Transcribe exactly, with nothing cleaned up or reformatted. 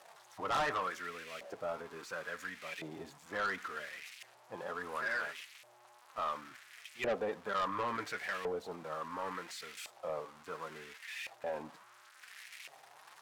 What I've always really liked about it is that everybody is very gray, and everyone has, um, you know, they, there are moments of heroism, there are moments of, of villainy, and